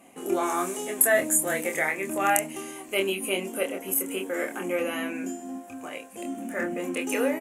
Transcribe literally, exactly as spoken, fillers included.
long insects, like a dragonfly, then you can put a piece of paper under them, like perpendicular,